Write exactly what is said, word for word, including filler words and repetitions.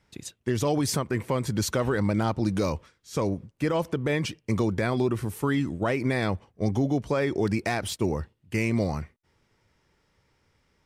Jesus. There's always something fun to discover in Monopoly Go. So get off the bench and go download it for free right now on Google Play or the App Store. Game on.